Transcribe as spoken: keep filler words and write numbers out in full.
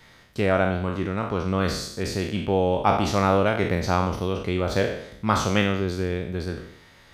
que ahora mismo el Girona pues no es ese equipo apisonadora que pensábamos todos que iba a ser, más o menos desde, desde